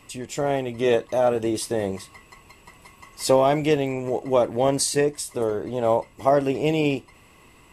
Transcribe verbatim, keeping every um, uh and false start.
you're trying to get out of these things. So I'm getting what, one sixth, or you know, hardly any